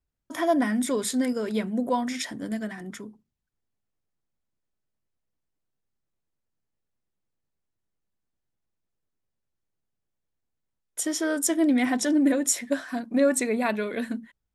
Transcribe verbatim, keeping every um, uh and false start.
他的男主是那个演《暮光之城》的那个男主。其实这个里面还真的没有几个韩，没有几个亚洲人。